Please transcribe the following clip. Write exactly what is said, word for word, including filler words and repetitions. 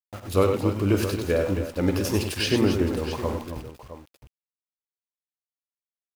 sollten gut belüftet werden, damit es nicht zu Schimmelbildung kommt.